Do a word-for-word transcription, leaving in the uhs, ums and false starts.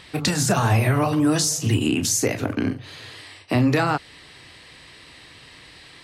Desire on your sleeve, Seven. And I...